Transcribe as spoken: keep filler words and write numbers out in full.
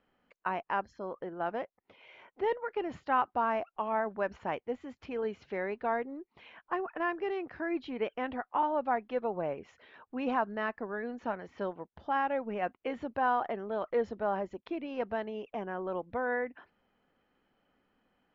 I absolutely love it. Then we're going to stop by our website. This is Teely's Fairy Garden. I, and I'm going to encourage you to enter all of our giveaways. We have macaroons on a silver platter. We have Isabel, and little Isabel has a kitty, a bunny, and a little bird.